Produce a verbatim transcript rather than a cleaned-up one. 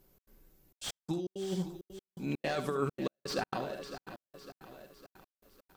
School never lets out.